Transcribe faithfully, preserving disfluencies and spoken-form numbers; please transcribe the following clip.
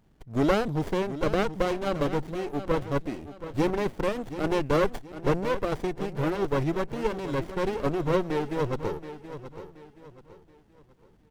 ગુલામ હુસેન તબાકબાઈના મગજની ઉપજ હતી, જેમણે ફ્રેન્ચ અને ડચ બંને પાસેથી ઘણો વહીવટી અને લશ્કરી અનુભવ મેળવ્યો હતો.